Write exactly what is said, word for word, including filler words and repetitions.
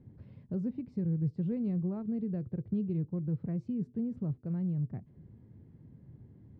Зафиксирует достижения главный редактор книги рекордов России Станислав Кононенко.